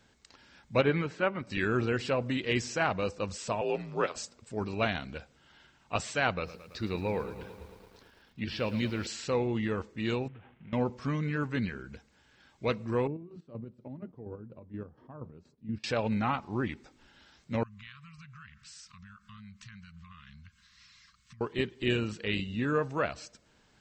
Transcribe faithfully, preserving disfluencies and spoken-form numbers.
But in the seventh year there shall be a Sabbath of solemn rest for the land, a Sabbath to the Lord. You shall neither sow your field nor prune your vineyard. What grows of its own accord of your harvest you shall not reap, nor gather the grapes of your untended vine. For it is a year of rest